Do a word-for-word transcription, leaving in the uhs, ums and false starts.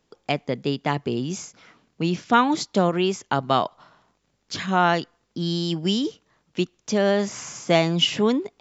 at the database, we found stories about Chai Yee Wei, Victor Sassoon